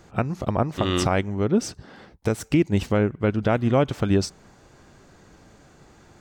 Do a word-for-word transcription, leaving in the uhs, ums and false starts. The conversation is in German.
an, am Anfang mhm. zeigen würdest, das geht nicht, weil, weil du da die Leute verlierst.